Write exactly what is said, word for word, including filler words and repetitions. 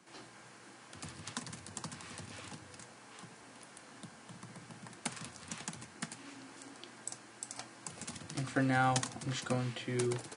And for now, I'm just going to